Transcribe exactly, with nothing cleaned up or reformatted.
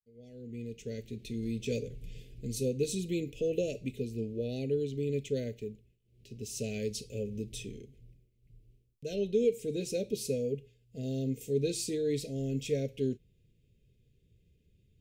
The water being attracted to each other. And so this is being pulled up because the water is being attracted to the sides of the tube. That'll do it for this episode, um, for this series on chapter